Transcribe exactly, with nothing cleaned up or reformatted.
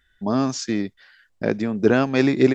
romance, é, de um drama, ele, ele